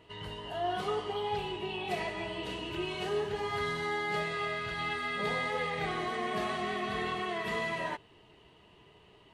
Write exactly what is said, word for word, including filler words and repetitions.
Oh baby, I need you now.